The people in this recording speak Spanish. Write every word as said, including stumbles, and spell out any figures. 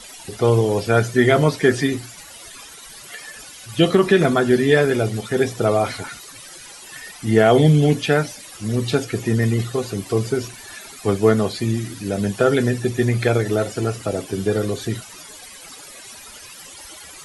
todo, o sea, digamos que sí. Yo creo que la mayoría de las mujeres trabaja y aún muchas, muchas que tienen hijos, entonces, pues bueno, sí, lamentablemente tienen que arreglárselas para atender a los hijos.